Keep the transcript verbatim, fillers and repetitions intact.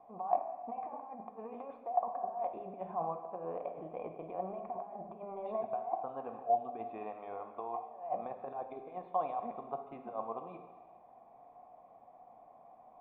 var. Ne kadar dövülürse o kadar iyi bir hamur e, elde ediliyor. Ne kadar dinlenirse. İşte ben sanırım onu beceremiyorum. Doğru. Evet. Mesela en son yaptığımda pizza hamurunu